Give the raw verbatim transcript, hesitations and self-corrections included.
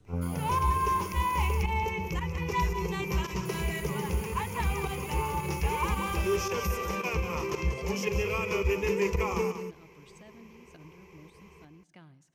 Au général René Meka.